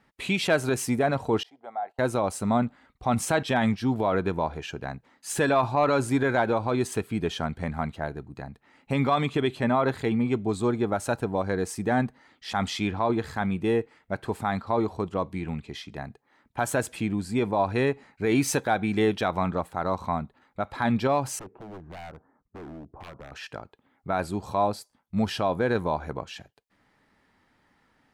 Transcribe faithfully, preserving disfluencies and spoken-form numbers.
پیش از رسیدن خورشید به مرکز آسمان پانصد جنگجو وارد واحه شدند. سلاح‌ها را زیر رداهای سفیدشان پنهان کرده بودند. هنگامی که به کنار خیمه بزرگ وسط واحه رسیدند، شمشیرهای خمیده و تفنگ‌های خود را بیرون کشیدند. پس از پیروزی واحه، رئیس قبیله جوان را فرا خواند و پنجاه سکه زر به او پاداش داد و از او خواست مشاور واحه باشد.